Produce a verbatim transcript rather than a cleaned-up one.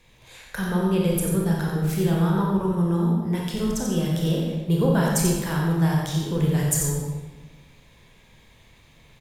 Kamau nĩendete gũthaka mũbira wa magũrũ mũno na kĩroto gĩake nĩ gũgatuĩka mũthaki ũrĩ gatũ.